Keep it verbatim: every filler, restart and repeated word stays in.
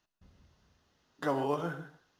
Acabó.